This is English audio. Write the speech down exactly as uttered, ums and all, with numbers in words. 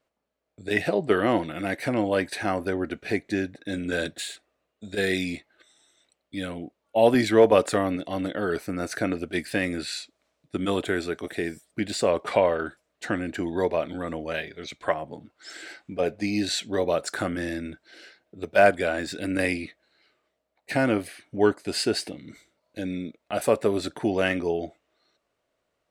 they held their own, and I kind of liked how they were depicted in that they, you know, all these robots are on the, on the Earth, and that's kind of the big thing is the military is like, okay, we just saw a car turn into a robot and run away. There's a problem. But these robots come in, the bad guys, and they kind of work the system. And I thought that was a cool angle.